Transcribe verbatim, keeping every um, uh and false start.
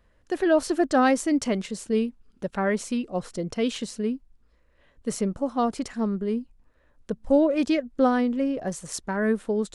The philosopher dies sententiously, the Pharisee ostentatiously, the simple-hearted humbly, the poor idiot blindly as the sparrow falls